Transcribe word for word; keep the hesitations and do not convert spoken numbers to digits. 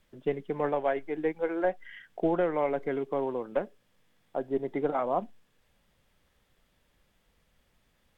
ജനിക്കുമ്പോഴുള്ള വൈകല്യങ്ങളിലെ കൂടെയുള്ള കേൾവിക്കുറവുകളുണ്ട്. അത് ജനറ്റിക്കൽ ആവാം,